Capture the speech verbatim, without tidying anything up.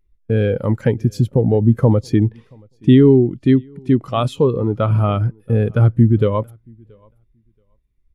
øh, omkring det tidspunkt, hvor vi kommer til. Det er jo, det er jo, det er jo græsrødderne, der har, øh, der har bygget det op.